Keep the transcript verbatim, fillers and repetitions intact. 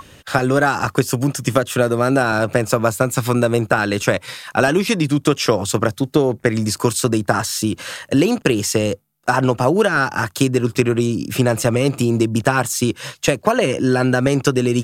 Allora a questo punto ti faccio una domanda penso abbastanza fondamentale, cioè alla luce di tutto ciò, soprattutto per il discorso dei tassi, le imprese hanno paura a chiedere ulteriori finanziamenti, indebitarsi? Cioè qual è l'andamento delle